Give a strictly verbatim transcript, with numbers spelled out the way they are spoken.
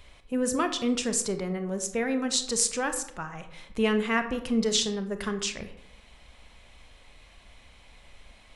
He was much interested in and was very much distressed by the unhappy condition of the country.